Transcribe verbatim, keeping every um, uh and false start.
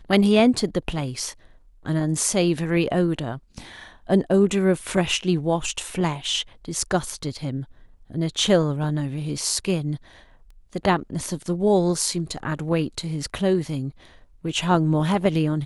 When he entered the place, an unsavoury odour, an odour of freshly washed flesh, disgusted him, and a chill ran over his skin. The dampness of the walls seemed to add weight to his clothing, which hung more heavily on